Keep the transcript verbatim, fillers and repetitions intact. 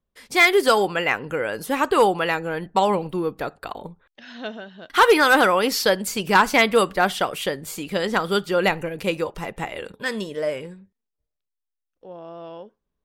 现在就只有我们两个人，所以他对我们两个人包容度又比较高。他平常就很容易生气，可他现在就比较少生气，可能想说只有两个人可以给我拍拍了。那你嘞？我